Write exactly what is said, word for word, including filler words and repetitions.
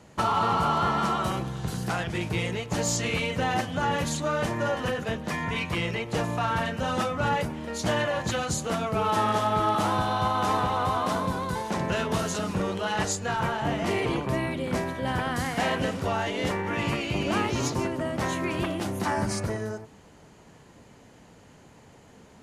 I'm beginning to see that life's worth the living, beginning to find the right instead of just the wrong. There was a moon last night, pretty bird in flight, and a quiet breeze lights through the trees. I still